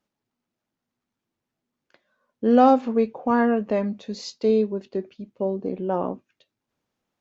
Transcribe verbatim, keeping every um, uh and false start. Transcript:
Love required them to stay with the people they loved.